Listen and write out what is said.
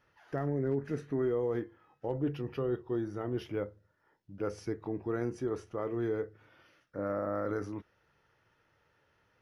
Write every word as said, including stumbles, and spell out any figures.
Tamo ne učestvuje ovaj običan čovjek koji zamišlja da se konkurencija ostvaruje rezultat